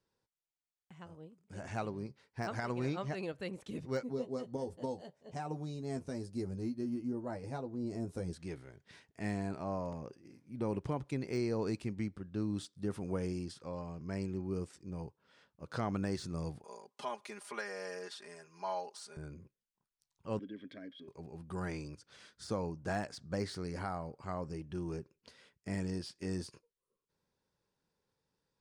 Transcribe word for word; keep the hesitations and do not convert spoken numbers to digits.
Halloween. Uh, Halloween. Ha- I'm Halloween. Thinking of, I'm thinking of Thanksgiving. well, well, well, both, both. Halloween and Thanksgiving. You're right. Halloween and Thanksgiving. And, uh, you know, the pumpkin ale, it can be produced different ways, uh, mainly with, you know, a combination of uh, pumpkin flesh and malts and other different types of, of, of grains. So that's basically how, how they do it. And it's, it's,